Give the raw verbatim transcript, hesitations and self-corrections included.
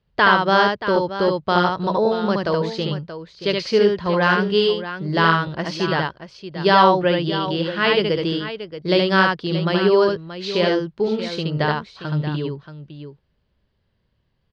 ꯇꯥꯕ ꯇꯣꯞ ꯇꯣꯞꯄ ꯃꯑꯣꯡ ꯃꯇꯧꯁꯤꯡ ꯆꯦꯛꯁꯤꯜ ꯊꯧꯔꯥꯡꯒꯤ ꯂꯥꯡ ꯑꯁꯤꯗ ꯌꯥꯎꯕ꯭ꯔꯥ ꯌꯦꯡꯒꯦ ꯍꯥꯏꯔꯒꯗꯤ ꯂꯩꯉꯥꯛꯀꯤ ꯃꯌꯣꯜ ꯁꯦꯜ ꯄꯨꯡꯁꯤꯡꯗ ꯍꯪꯕꯤꯌꯨ꯫